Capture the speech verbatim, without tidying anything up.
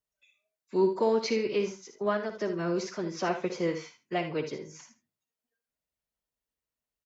Fuko too is one of the most conservative languages.